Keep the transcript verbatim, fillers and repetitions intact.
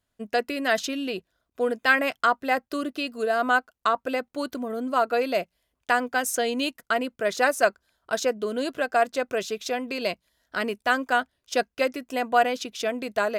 संतती नाशिल्ली, पूण ताणें आपल्या तुर्की गुलामांक आपले पूत म्हणून वागयले, तांकां सैनीक आनी प्रशासक अशे दोनूय प्रकारचें प्रशिक्षण दिलें आनी तांकां शक्य तितलें बरें शिक्षण दिताले.